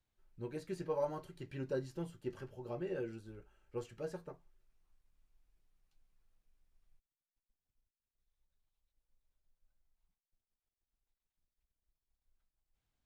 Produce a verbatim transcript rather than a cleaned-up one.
Donc est-ce que c'est pas vraiment un truc qui est piloté à distance ou qui est préprogrammé? Euh, je- J'en suis pas certain.